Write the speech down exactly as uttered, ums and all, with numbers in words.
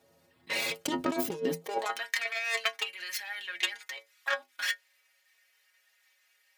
¿Qué prefieres, tener la cara de la tigresa del oriente o